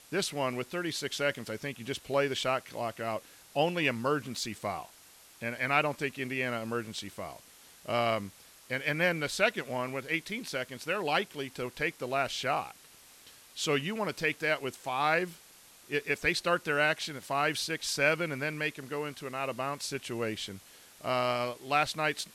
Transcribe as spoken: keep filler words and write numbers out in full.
This one, with thirty-six seconds, I think you just play the shot clock out. Only emergency foul. And and I don't think Indiana emergency foul. Um, and, and then the second one, with eighteen seconds, they're likely to take the last shot. So you want to take that with five. If they start their action at five, six, seven, and then make them go into an out-of-bounds situation. Uh, last night's